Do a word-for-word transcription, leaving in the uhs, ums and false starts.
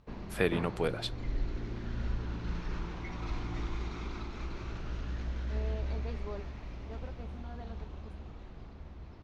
hacer y no puedas.